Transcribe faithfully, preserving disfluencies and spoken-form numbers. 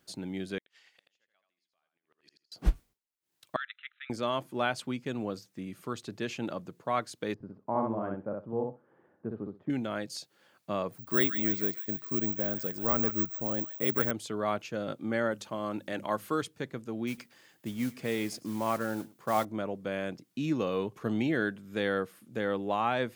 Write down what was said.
listen to music. All right, to kick things off, last weekend was the first edition of the Prog Spaces Online Festival. This was two nights of great music, including bands like Rendezvous Point, Abraham Sriracha, Marathon, and our first pick of the week, the U K's modern prog metal band E L O, premiered their their live